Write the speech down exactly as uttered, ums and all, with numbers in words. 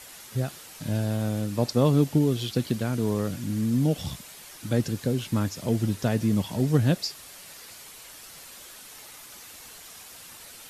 Ja. Uh, wat wel heel cool is, is dat je daardoor nog betere keuzes maakt over de tijd die je nog over hebt.